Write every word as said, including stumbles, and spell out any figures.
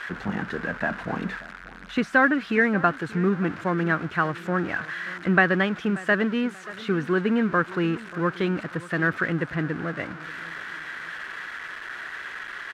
planted at that point. She started hearing about this movement forming out in California, and by the nineteen seventies, she was living in Berkeley, working at the Center for Independent Living.